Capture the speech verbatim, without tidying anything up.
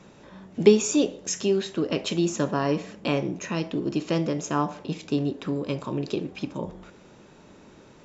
basic skills to actually survive and try to defend themselves if they need to and communicate with people